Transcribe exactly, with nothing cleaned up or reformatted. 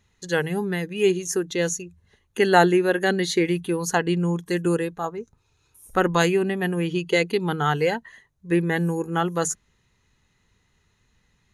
जानियो मैं भी यही सोचिया सी कि लाली वर्गा नशेड़ी क्यों साडी नूर ते डोरे पावे, पर बाई उन्हें मैनू यही कह के मना लिया भी मैं नूर नाल बस